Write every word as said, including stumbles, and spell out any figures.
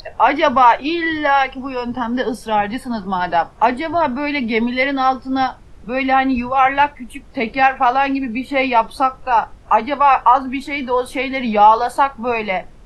Acaba illa ki bu yöntemde ısrarcısınız madem. Acaba böyle gemilerin altına böyle hani yuvarlak küçük teker falan gibi bir şey yapsak da acaba az bir şey de o şeyleri yağlasak böyle.